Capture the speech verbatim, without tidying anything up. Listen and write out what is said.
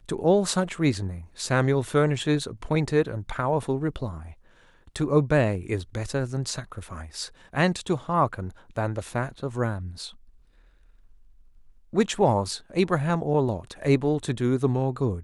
To all such reasoning, Samuel furnishes a pointed and powerful reply. To obey is better than sacrifice, and to hearken than the fat of rams. Which was, Abraham or Lot, able to do the more good?